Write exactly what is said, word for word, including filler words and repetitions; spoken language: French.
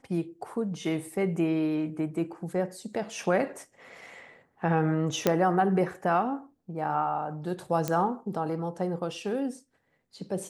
Puis écoute, j'ai fait des, des découvertes super chouettes. Euh, je suis allée en Alberta il y a deux, trois ans, dans les montagnes rocheuses. Je sais pas si